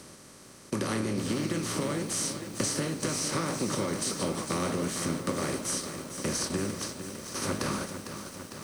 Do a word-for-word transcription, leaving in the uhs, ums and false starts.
Und einen jeden Freuds, es fällt das Hakenkreuz auch Adolf bereits. Es wird vertagt.